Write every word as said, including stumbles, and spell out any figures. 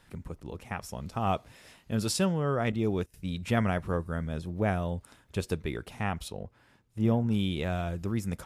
You can put the little capsule on top. And it was a similar idea with the Gemini program as well, just a bigger capsule. The only uh, the reason the